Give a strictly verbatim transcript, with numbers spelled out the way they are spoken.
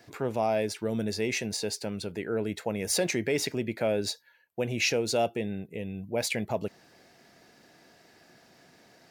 improvised Romanization systems of the early twentieth century, basically because when he shows up in, in Western public